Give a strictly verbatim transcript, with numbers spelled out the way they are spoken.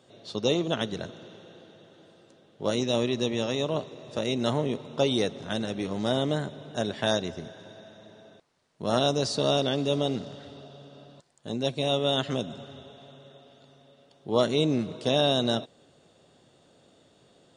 صدي بن عجلان. وإذا أريد بغيره فإنه يقيد عن أبي أمامة الحارثي. وهذا السؤال عند من؟ عندك يا أبا أحمد. وإن كان